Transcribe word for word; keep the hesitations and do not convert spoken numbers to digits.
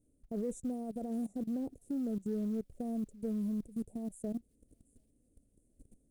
I wish now that I had not humoured you in your plan to bring him to the castle.